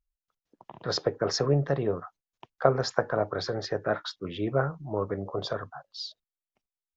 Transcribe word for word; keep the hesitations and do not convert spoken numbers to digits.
Respecte al seu interior, cal destacar la presència d'arcs d'ogiva molt ben conservats.